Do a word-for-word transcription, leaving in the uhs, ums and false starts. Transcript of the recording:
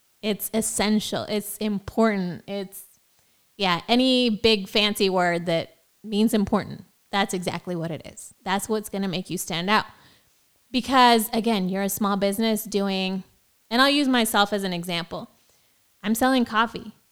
It's essential. It's important. It's, yeah, any big fancy word that means important. That's exactly what it is. That's what's going to make you stand out. Because again, you're a small business doing, and I'll use myself as an example. I'm selling coffee.